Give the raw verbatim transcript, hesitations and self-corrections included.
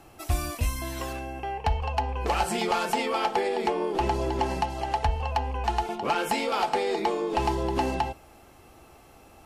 Wazi wazi wape yo, wazi wape yo.